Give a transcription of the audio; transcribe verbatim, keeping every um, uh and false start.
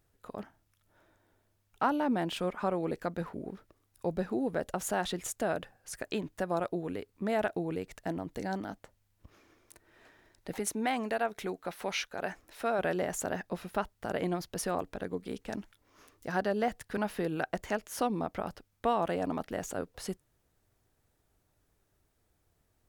Alla människor har olika behov och behovet av särskilt stöd ska inte vara oli- mera olikt än någonting annat. Det finns mängder av kloka forskare, föreläsare och författare inom specialpedagogiken. Jag hade lätt kunnat fylla ett helt sommarprat bara genom att läsa upp sitt